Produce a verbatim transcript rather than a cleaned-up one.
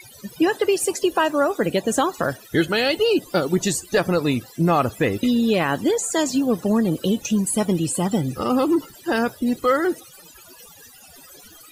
You have to be sixty-five or over to get this offer. Here's my I D, uh, which is definitely not a fake. Yeah, this says you were born in eighteen seventy-seven. Um, happy birthday.